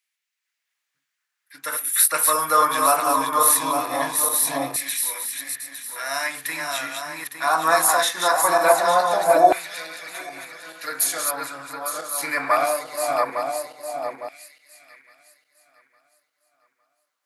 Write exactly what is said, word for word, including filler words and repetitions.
Você tá, você tá falando de onde? Lá no nosso científico. Ah, entendi. Ah, não é, acho que a qualidade não é tão boa. Tradicional, cinema, cinema, cinema.